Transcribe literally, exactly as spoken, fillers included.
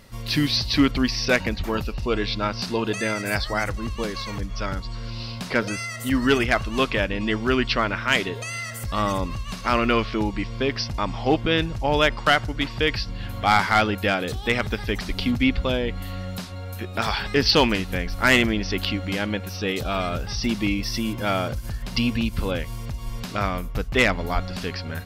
two two or three seconds worth of footage, and I slowed it down, and that's why I had to replay it so many times, because it's, you really have to look at it, and they're really trying to hide it. um, I don't know if it will be fixed. I'm hoping all that crap will be fixed, but I highly doubt it. They have to fix the Q B play. Uh, it's so many things. I didn't mean to say Q B, I meant to say uh, C B, C, uh, D B play, um, but they have a lot to fix, man.